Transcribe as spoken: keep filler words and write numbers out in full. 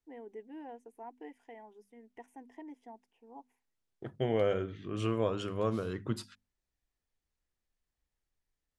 Mais au début, euh, ça c'est un peu effrayant. Je suis une personne très méfiante, tu vois. Ouais, je, je vois, je vois, mais écoute.